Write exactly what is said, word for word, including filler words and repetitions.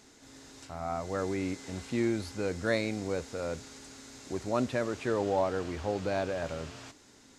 uh, where we infuse the grain with, uh, with one temperature of water. We hold that at a